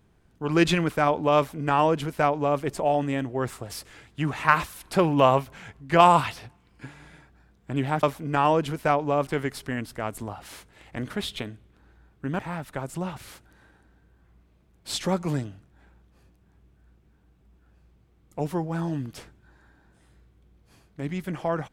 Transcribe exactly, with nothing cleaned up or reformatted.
Religion without love, knowledge without love, it's all in the end worthless. You have to love God. And you have to have knowledge without love to have experienced God's love. And Christian, remember to have God's love. Struggling, overwhelmed, maybe even hard